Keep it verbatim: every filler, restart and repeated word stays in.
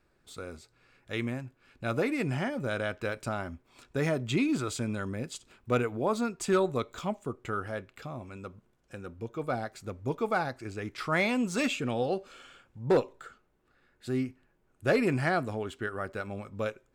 says. Amen. Now, they didn't have that at that time. They had Jesus in their midst, but it wasn't till the Comforter had come in the in the book of Acts. The book of Acts is a transitional book. See, they didn't have the Holy Spirit right that moment, but